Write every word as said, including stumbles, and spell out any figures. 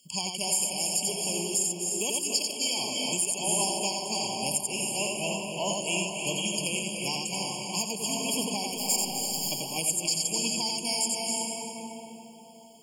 Podcast to add to your playlist. Go ahead and check me out. Visit O R dot com. That's O R R A W K dot com. I have a few different podcasts. I have an Isolation twenty podcast.